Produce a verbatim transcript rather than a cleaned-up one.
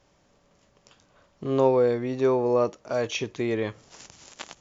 новое видео влад а четыре